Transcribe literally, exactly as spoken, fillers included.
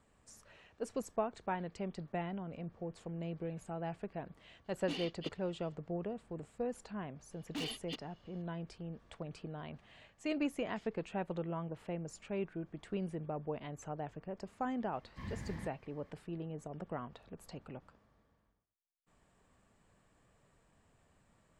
This was sparked by an attempted ban on imports from neighbouring South Africa. That has led to the closure of the border for the first time since it was set up in nineteen twenty-nine. C N B C Africa travelled along the famous trade route between Zimbabwe and South Africa to find out just exactly what the feeling is on the ground. Let's take a look.